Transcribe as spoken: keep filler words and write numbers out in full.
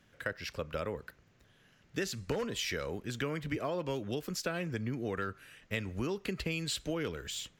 cartridge club dot org. This bonus show is going to be all about Wolfenstein: The New Order and will contain spoilers.